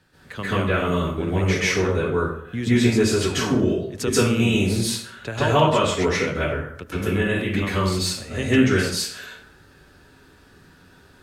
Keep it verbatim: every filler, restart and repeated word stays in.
come, come down on. We want to make sure that we're using this as a tool. It's a means to help us worship better. But the minute it becomes a hindrance,